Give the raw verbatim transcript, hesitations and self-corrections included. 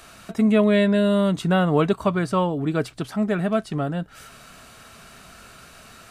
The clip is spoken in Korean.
같은 경우에는 지난 월드컵에서 우리가 직접 상대를 해봤지만은